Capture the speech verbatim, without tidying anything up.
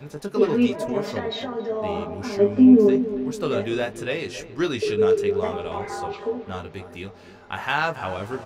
I took a little detour from the mushroom thing. We're still going to do that today. It really should not take long at all, so not a big deal. I have, however,